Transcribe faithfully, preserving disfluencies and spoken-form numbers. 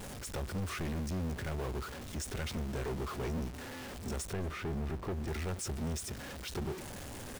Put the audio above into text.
столкнувшие людей на кровавых и страшных дорогах войны, заставившие мужиков держаться вместе, чтобы